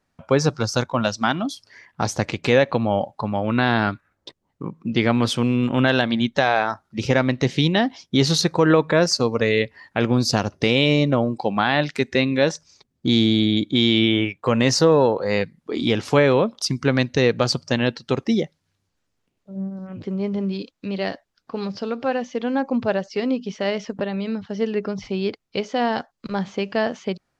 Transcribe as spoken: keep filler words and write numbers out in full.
puedes aplastar con las manos hasta que queda como, como una, digamos, un- una laminita ligeramente fina y eso se coloca sobre algún sartén o un comal que tengas y, y con eso eh, y el fuego simplemente vas a obtener tu tortilla. Mm, entendí, entendí. Mira, como solo para hacer una comparación y quizá eso para mí es más fácil de conseguir, esa maseca sería